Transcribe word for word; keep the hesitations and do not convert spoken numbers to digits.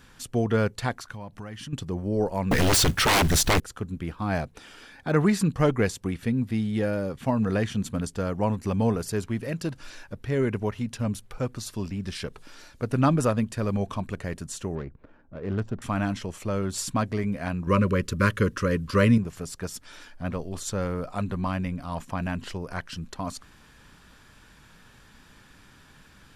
Border tax cooperation to the war on illicit trade, the stakes couldn't be higher. At a recent progress briefing, the uh, Foreign Relations Minister, Ronald Lamola, says we've entered a period of what he terms purposeful leadership. But the numbers, I think, tell a more complicated story. Uh, illicit financial flows, smuggling and runaway tobacco trade draining the fiscus and are also undermining our financial action task.